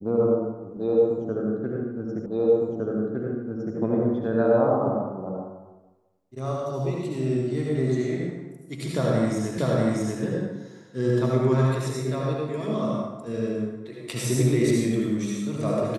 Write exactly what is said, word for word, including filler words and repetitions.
Diyorum, diyorsun şöyle bir tür dizisi, diyorsun şöyle bir tür dizisi komik bir şeyler var mı aklında? Ya komik e, diyebileceğim iki tane izledim. iki tane izledim. E, tabii bu herkese hitap etmiyor ama e, kesinlikle ismini duymuşsundur. Zaten